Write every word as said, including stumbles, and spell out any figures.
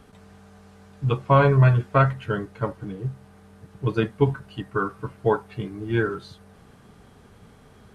The Fine Manufacturing Company was a bookkeeper for fourteen years.